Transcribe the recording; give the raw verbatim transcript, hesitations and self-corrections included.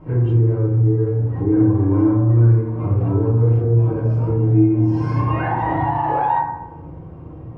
Finishing out here, we have a long night of wonderful festivities.